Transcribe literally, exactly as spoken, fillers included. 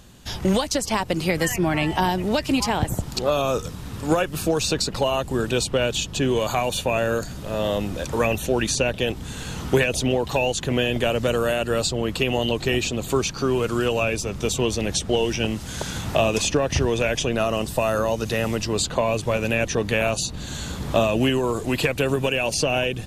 What just happened here this morning? Uh, what can you tell us? Uh, right before six o'clock, we were dispatched to a house fire um, around forty-second. We had some more calls come in, got a better address, and when we came on location, the first crew had realized that this was an explosion. Uh, the structure was actually not on fire. All the damage was caused by the natural gas. Uh, we were we kept everybody outside.